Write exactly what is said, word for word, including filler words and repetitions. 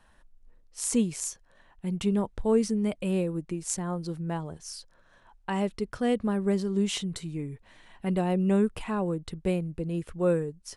Cease, and do not poison the air with these sounds of malice. I have declared my resolution to you, and I am no coward to bend beneath words.